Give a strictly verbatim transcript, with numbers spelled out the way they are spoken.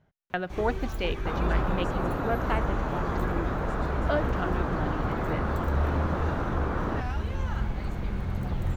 And the fourth mistake that you might be making with a website that costs you a ton of money is this.